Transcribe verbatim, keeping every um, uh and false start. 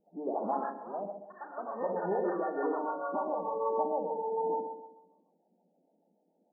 như là đó nó muốn đi ra vậy không không không